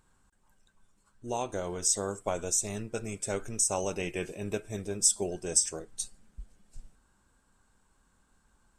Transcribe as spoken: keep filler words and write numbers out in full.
Lago is served by the San Benito Consolidated Independent School District.